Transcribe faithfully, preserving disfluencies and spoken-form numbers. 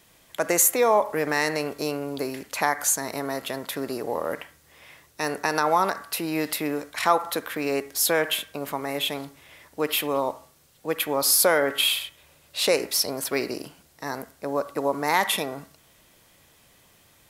but they're still remaining in the text and image and two D world. And, and I want to you to help to create search information which will, which will search shapes in three D. And it will, it will matching